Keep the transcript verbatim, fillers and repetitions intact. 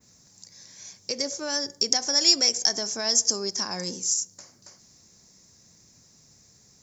It, differ it definitely makes a difference to retirees.